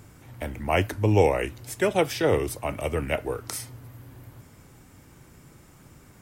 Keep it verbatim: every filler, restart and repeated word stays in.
and Mike Malloy still have shows on other networks.